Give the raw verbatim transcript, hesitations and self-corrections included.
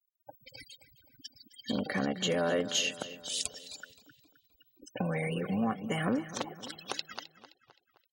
and kind of judge where you want them.